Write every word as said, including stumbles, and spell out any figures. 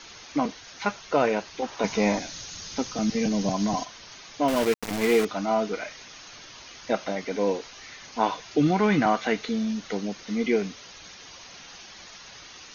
まあ、サッカーやっとったけ、サッカー見るのが、まあ、まあまあ別に見れるかなぐらいやったんやけど、あ、おもろいな、最近と思って見るように